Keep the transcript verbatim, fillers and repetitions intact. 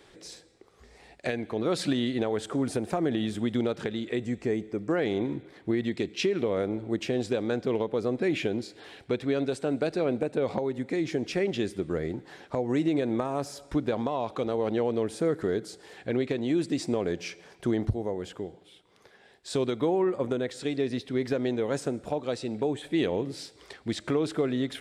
And conversely, in our schools and families, we do not really educate the brain. We educate children, we change their mental representations, but we understand better and better how education changes the brain, how reading and math put their mark on our neuronal circuits, and we can use this knowledge to improve our schools. So the goal of the next three days is to examine the recent progress in both fields with close colleagues